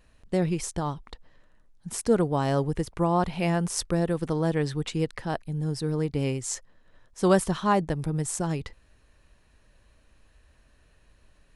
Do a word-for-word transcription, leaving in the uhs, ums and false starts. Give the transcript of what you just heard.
There he stopped, and stood a while with his broad hands spread over the letters which he had cut in those early days, so as to hide them from his sight.